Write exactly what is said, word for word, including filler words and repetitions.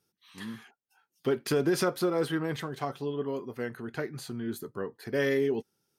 Mm. But uh, this episode, as we mentioned, we talked a little bit about the Vancouver Titans, some news that broke today. We'll